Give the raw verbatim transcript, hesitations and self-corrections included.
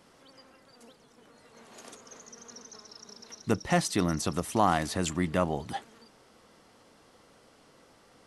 The pestilence of the flies has redoubled.